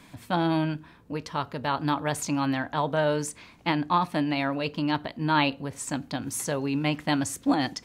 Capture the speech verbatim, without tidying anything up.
phone. We talk about not resting on their elbows, and often they are waking up at night with symptoms, so we make them a splint